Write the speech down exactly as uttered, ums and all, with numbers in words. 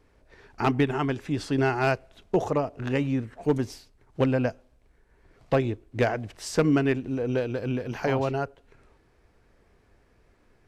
عم بنعمل فيه صناعات أخرى غير خبز ولا لا؟ طيب قاعد بتسمن الحيوانات،